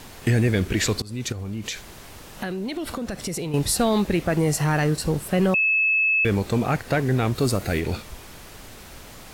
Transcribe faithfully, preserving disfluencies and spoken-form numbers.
Ja neviem, prišlo to z ničoho nič. A nebol v kontakte s iným psom, prípadne s hárajúcou fenou? Viem o tom, ak tak nám to zatajil.